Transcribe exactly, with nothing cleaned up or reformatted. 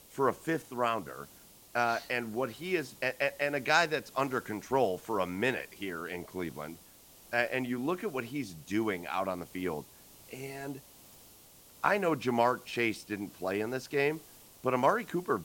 for a fifth rounder. Uh, and what he is, and, and a guy that's under control for a minute here in Cleveland. Uh, and you look at what he's doing out on the field. And I know Jamar Chase didn't play in this game, but Amari Cooper